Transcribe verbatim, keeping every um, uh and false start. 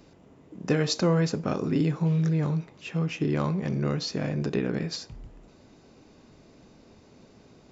There are stories about Lee Hoon Leong, Chow Chee Yong, and Noor Xia in the database.